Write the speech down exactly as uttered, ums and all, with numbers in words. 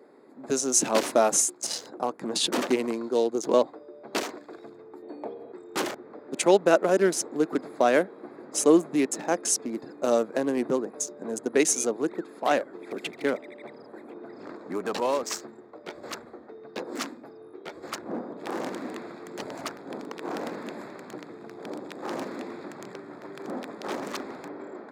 This is how fast alchemists should be gaining gold as well. The Troll Batrider's Liquid Fire slows the attack speed of enemy buildings and is the basis of Liquid Fire for Jakiro. You the boss.